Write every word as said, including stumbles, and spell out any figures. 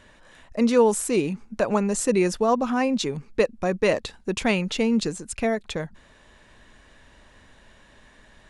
And you will see that when the city is well behind you, bit by bit, the train changes its character.